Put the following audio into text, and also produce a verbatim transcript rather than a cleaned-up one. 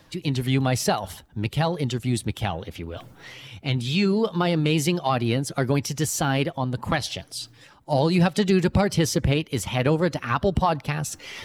to interview myself. Mikkel interviews Mikkel, if you will. And you, my amazing audience, are going to decide on the questions. All you have to do to participate is head over to Apple Podcasts,